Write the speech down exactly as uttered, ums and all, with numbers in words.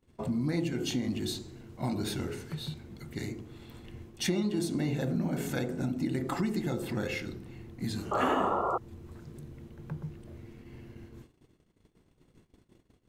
major changes on the surface, okay? Changes may have no effect until a critical threshold is attained.